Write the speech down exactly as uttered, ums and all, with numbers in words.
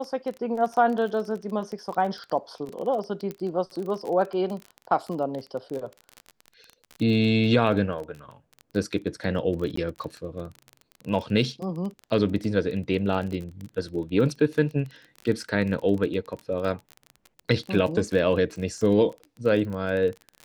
solche Dinger sein, d also die man sich so reinstopselt, oder? Also die, die was übers Ohr gehen, passen dann nicht dafür. Ja, genau, genau. Es gibt jetzt keine Over-Ear-Kopfhörer. Noch nicht. Mhm. Also beziehungsweise in dem Laden, den, also wo wir uns befinden, gibt es keine Over-Ear-Kopfhörer. Ich glaube, Mhm. das wäre auch jetzt nicht so, sag ich mal,